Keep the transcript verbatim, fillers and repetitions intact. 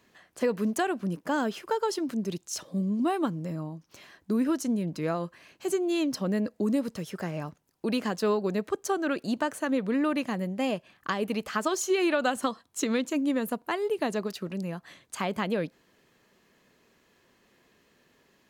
제가 문자를 보니까 휴가 가신 분들이 정말 많네요. 노효진 님도요. 혜진님, 저는 오늘부터 휴가예요. 우리 가족 오늘 포천으로 이박 삼일 물놀이 가는데 아이들이 다섯 시에 일어나서 짐을 챙기면서 빨리 가자고 조르네요. 잘 다녀올